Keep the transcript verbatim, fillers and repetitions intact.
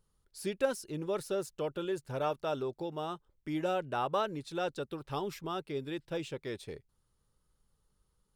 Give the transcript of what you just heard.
Sitz inversus totalis ધરાવતા લોકોમાં, પીડા ડાબા નીચલા ચતુર્થાંશમાં કેન્દ્રિત થઈ શકે છે.